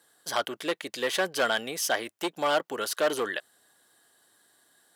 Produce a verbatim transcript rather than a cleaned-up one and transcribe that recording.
हातूंतल्या कितल्याशाच जाणांनी साहित्यीक मळार पुरस्कार जोडल्यात.